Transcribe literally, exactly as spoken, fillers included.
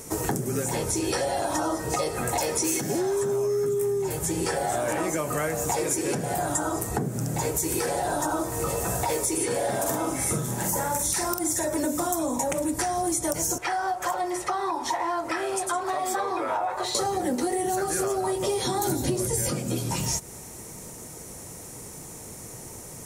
There you go, Bryce. A T L, A T L, A T L. I saw the show, he's scraping the bowl. Everywhere we go, he steps the club, calling his phone. Child being all night long. I rock a show, then put it on so we get home. Pieces.